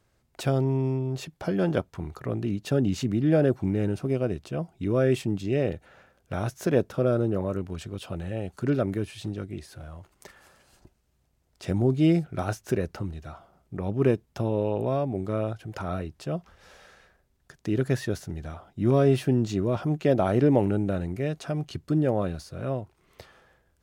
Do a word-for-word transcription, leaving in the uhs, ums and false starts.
이천십팔 년 작품. 그런데 이천이십일 년에 국내에는 소개가 됐죠. 이와이 슌지의 라스트 레터라는 영화를 보시고 전에 글을 남겨주신 적이 있어요. 제목이 라스트 레터입니다. 러브레터와 뭔가 좀 닿아있죠. 그때 이렇게 쓰셨습니다. 이와이 슌지와 함께 나이를 먹는다는 게 참 기쁜 영화였어요.